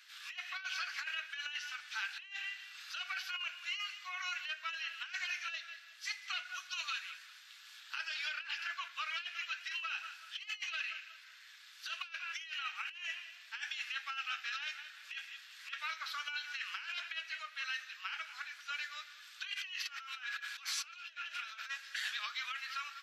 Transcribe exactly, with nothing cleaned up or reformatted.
नेपाल सरकारले बेलायत थाल्ने जबसम्म तीन करोड नेपाली नागरिकलाई चित्त बुद्ध गरी आज यो राष्ट्रको बर्बादीको दिनमा लिने गरी जवाब दिएन भने हामी नेपाल र बेलायत नेपालको सदनले चाहिँ मानव बेचेको बेलायतले मानव खरिद गरेको दुईटै सदनलाई हामी बस्न हामी अघि बढ्नेछौँ।